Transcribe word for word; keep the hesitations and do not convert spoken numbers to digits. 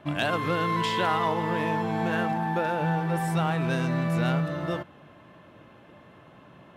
Heaven shall remember the silence and the